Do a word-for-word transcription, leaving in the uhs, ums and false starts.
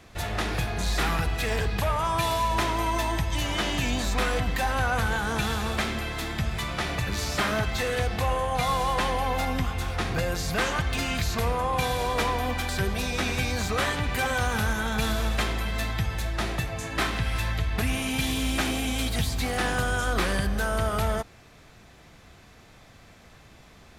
Bez veľkých slov chcem ísť len kam. Príď vzdialená.